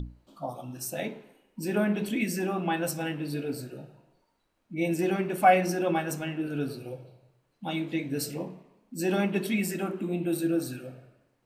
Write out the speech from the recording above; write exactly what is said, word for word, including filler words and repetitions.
column this side. zero into three is zero, minus one into zero is zero. Again zero into five is zero, minus one into zero is zero. Now you take this row. zero into three is zero, two into zero is zero.